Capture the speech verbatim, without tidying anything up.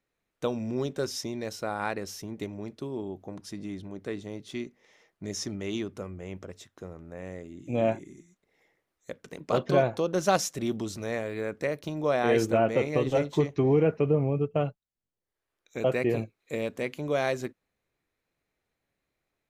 Então, muito assim nessa área assim, tem muito, como que se diz, muita gente nesse meio também praticando, né? né? E é, tem para to Outra, todas as tribos, né? Até aqui em Goiás exata, também a toda a gente, cultura, todo mundo tá, tá até tendo. aqui, é, até aqui em Goiás